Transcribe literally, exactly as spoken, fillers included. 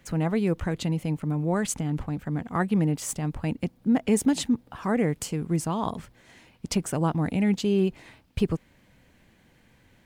So whenever you approach anything from a war standpoint, from an argumentative standpoint, it is much harder to resolve. It takes a lot more energy. People